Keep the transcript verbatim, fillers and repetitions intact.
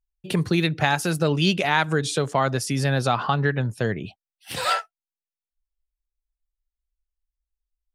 completed passes. The league average so far this season is one hundred thirty.